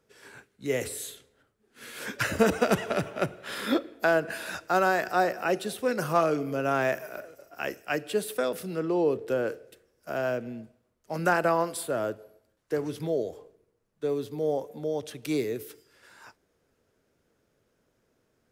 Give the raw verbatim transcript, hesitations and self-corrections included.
Yes. and and I, I, I just went home and I, I, I just felt from the Lord that um, on that answer, there was more. There was more, more to give.